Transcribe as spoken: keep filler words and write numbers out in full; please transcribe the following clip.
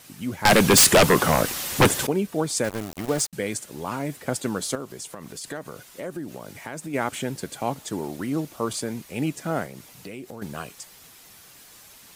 You had a Discover card. With twenty-four seven U S-based live customer service from Discover, everyone has the option to talk to a real person anytime, day or night.